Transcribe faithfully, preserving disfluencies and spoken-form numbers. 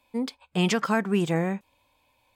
Angel Card Reader,